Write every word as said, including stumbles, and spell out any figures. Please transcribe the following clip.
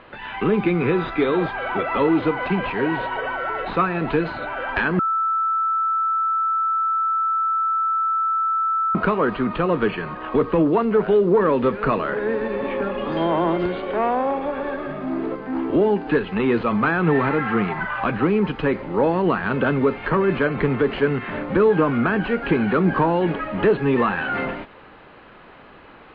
linking his skills with those of teachers, scientists, and color to television with the wonderful world of color. Walt Disney is a man who had a dream, a dream to take raw land and with courage and conviction build a magic kingdom called Disneyland.